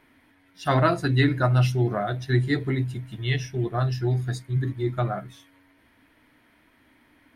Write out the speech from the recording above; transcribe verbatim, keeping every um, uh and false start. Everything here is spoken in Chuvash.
Ҫавран сӗтел канашлура чӗлхе политикине ҫулран ҫул хӑҫне пирки канарӗҫ.